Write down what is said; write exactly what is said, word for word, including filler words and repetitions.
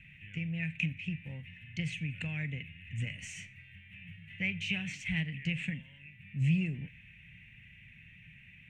The American people disregarded this. They just had a different view.